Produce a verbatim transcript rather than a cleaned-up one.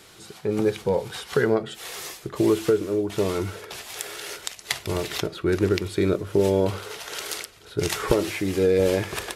in this box. Pretty much the coolest present of all time. Right, that's weird, never even seen that before. So crunchy there.